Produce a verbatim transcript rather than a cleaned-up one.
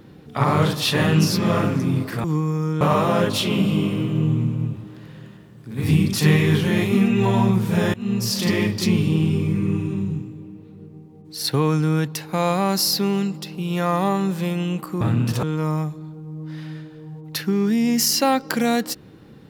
Arčen zmarlíka vláčím, vítejrej moven stedim. Solutasunt iam vincula, tui sacrat